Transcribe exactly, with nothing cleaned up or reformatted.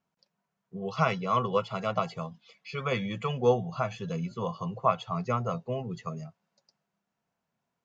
武汉阳罗长江大桥是位于中国武汉市的一座横跨长江的公路桥梁。